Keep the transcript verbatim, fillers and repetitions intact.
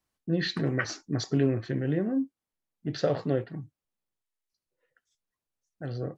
nicht nur mas maskulin und feminin, gibt es auch Neutrum. Also